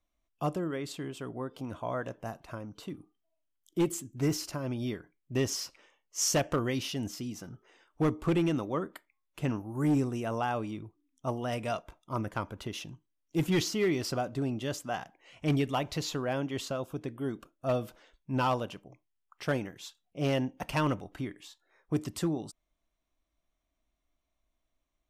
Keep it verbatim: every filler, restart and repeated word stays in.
Other racers are working hard at that time too. It's this time of year, this separation season, where putting in the work can really allow you a leg up on the competition. If you're serious about doing just that, and you'd like to surround yourself with a group of knowledgeable trainers and accountable peers with the tools